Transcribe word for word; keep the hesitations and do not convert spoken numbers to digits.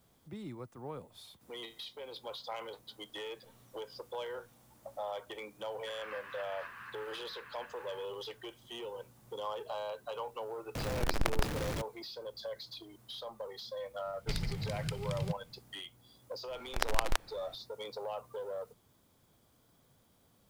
be with the Royals? We spent as much time as we did with the player, uh, getting to know him, and uh, there was just a comfort level. It was a good feel, and you know, I, I, I don't know where the text is, but I know he sent a text to somebody saying, uh, this is exactly where I want it to be. And so that means a lot to us. That means a lot that uh,